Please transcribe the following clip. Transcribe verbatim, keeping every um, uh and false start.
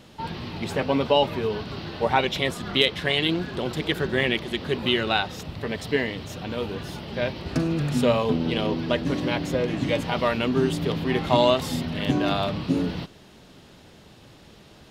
you step on the ball field or have a chance to be at training, don't take it for granted because it could be your last. From experience, I know this, okay? So, you know, like Coach Mack said, you guys have our numbers, feel free to call us, and um,